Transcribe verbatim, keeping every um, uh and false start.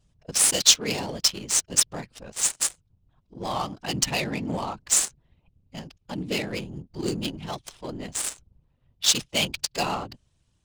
of such realities as breakfasts, long untiring walks, and unvarying blooming healthfulness. She thanked God